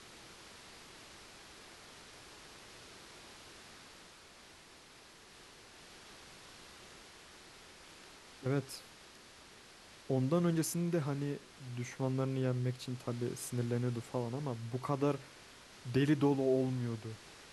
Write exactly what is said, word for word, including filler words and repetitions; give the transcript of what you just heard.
Evet. Ondan öncesinde hani düşmanlarını yenmek için tabii sinirleniyordu falan ama bu kadar deli dolu olmuyordu.